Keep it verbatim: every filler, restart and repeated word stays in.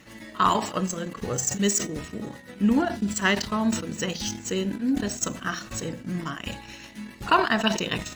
auf unseren Kurs Miss U F O. Nur im Zeitraum vom sechzehnten bis zum achtzehnten Mai. Komm einfach direkt